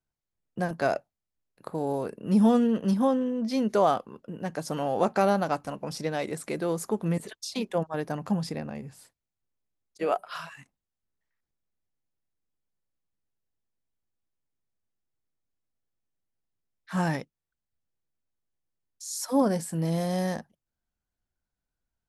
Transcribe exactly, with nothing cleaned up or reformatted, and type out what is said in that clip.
なんか、こう、日本、日本人とは、なんかその、わからなかったのかもしれないですけど、すごく珍しいと思われたのかもしれないです。では、はい。はい。そうですね。